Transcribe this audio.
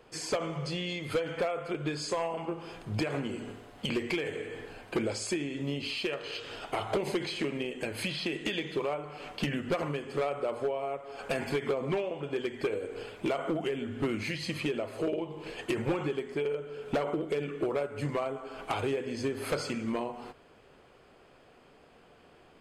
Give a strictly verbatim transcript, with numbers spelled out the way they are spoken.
Samedi vingt-quatre décembre dernier, il est clair que la C N I cherche à confectionner un fichier électoral qui lui permettra d'avoir un très grand nombre d'électeurs, là où elle peut justifier la fraude, et moins d'électeurs, là où elle aura du mal à réaliser facilement